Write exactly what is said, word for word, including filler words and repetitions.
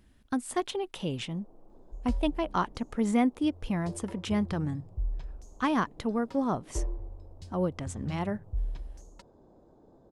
On such an occasion, I think I ought to present the appearance of a gentleman. I ought to wear gloves. Oh, it doesn't matter.